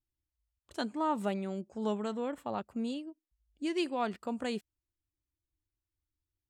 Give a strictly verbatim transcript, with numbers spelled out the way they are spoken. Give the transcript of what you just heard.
Portanto, lá vem um colaborador falar comigo e eu digo, olha, comprei